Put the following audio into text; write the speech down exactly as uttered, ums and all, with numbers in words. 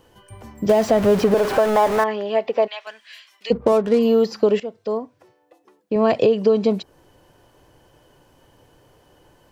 जास्त आठवायची गरज पडणार नाही. ह्या ठिकाणी आपण दूध पावडर यूज करू शकतो किंवा एक दोन चमचे